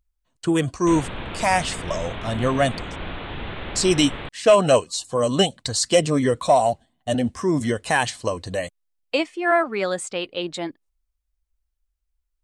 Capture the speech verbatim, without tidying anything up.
to improve cash flow on your rental. See the show notes for a link to schedule your call and improve your cash flow today. If you're a real estate agent,